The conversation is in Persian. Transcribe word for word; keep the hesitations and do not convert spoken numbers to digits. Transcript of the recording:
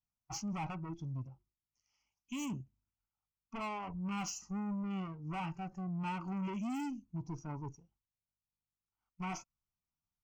مفهوم وحدت بهتون میدم. این با مفهوم وحدت مقوله‌ای متفاوته. مفهوم